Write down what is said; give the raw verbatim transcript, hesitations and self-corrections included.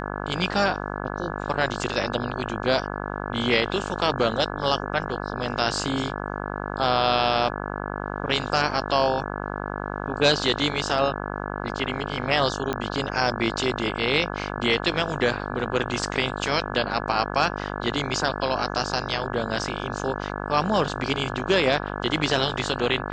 Ini Kak, aku pernah diceritain temenku juga. Dia itu suka banget melakukan dokumentasi eh, perintah atau tugas. Jadi misal dikirimin email suruh bikin A B C D E, dia itu memang udah bener-bener di screenshot dan apa-apa. Jadi misal kalau atasannya udah ngasih info, kamu harus bikin ini juga ya, jadi bisa langsung disodorin